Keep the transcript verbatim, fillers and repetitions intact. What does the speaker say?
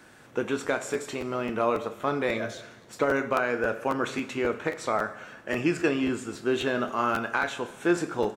that just got sixteen million dollars of funding, yes. started by the former C T O of Pixar, and he's going to use this vision on actual physical